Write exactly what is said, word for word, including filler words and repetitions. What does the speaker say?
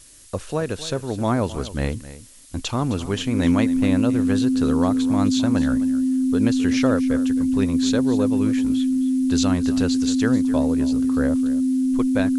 A flight of several miles was made, and Tom was wishing they might pay another visit to the Roxmond Seminary, but Mister Sharp, after completing several evolutions designed to test the steering qualities of the craft, put back